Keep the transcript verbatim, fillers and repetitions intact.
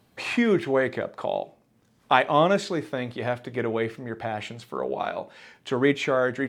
Huge wake-up call. I honestly think you have to get away from your passions for a while to recharge,